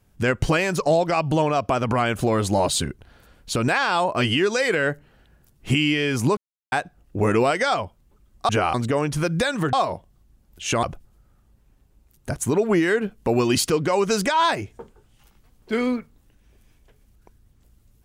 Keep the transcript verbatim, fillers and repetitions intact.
Their plans all got blown up by the Brian Flores lawsuit. So now, a year later, he is looking at, where do I go? Oh, John's going to the Denver. Oh, Sean. That's a little weird, but will he still go with his guy? Dude.